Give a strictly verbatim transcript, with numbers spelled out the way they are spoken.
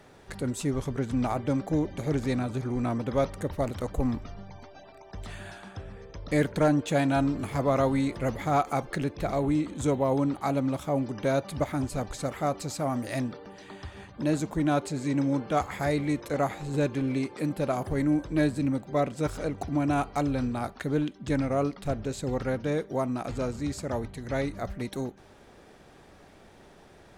كتمسي بخبرة نعدمكو دحر زينا زهلونا مدبات كفالتكم إيرتران تشاينان حباراوي ربحا أبكل التأوي زوباون عالم لخاون قدات بحنساب كسرحات سوامعين نازي كوينات زين مودع حايلي راح زاد اللي انت دعوينو نازي مكبار زخ الكومانا ألنا كبل جنرال تادس ورده وانا أزازي سراوي تغراي أفليتو